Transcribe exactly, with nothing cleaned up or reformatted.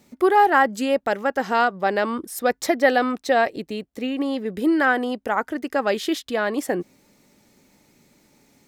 त्रिपुराराज्ये पर्वतः, वनं, स्वच्छजलम् च इति त्रीणि विभिन्नानि प्राकृतिकवैशिष्ट्यानि सन्ति।